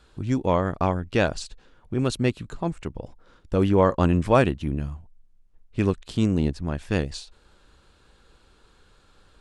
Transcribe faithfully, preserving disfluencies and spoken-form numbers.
You are our guest. We must make you comfortable, though you are uninvited, you know." He looked keenly into my face.